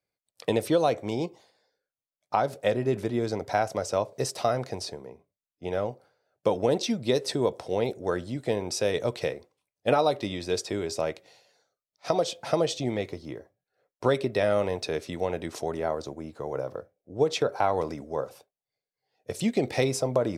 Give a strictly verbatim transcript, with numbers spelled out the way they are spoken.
And if you're like me, I've edited videos in the past myself. It's time consuming, you know? But once you get to a point where you can say, okay, and I like to use this too, is like, how much, how much do you make a year? Break it down into, if you want to do forty hours a week or whatever, what's your hourly worth? If you can pay somebody